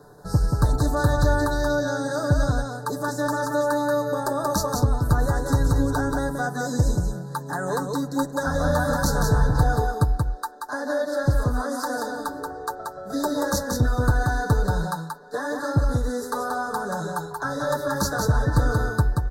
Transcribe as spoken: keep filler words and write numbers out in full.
Thank you for the journey, oh Lord, oh Lord. If I say my story, oh, oh, oh. Fire kills good and never blazing. I wrote it with my heart. I don't trust for myself. The end, no, I don't know. Can't copy this formula. I ain't first, I like you.